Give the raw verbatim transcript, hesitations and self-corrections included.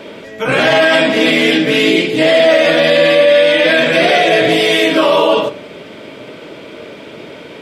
Prendi il bicchiere.